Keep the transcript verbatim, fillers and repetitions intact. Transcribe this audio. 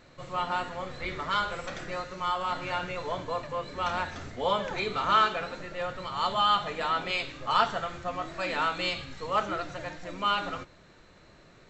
स्वाहा ओम श्री महागणपति देवतम आवाहयामि ओम भूर्भुवः स्वाहा ओम श्री महागणपति देवतम आवाहयामि आसनं समर्पयामि सुवर्ण रक्षक सिंहासनं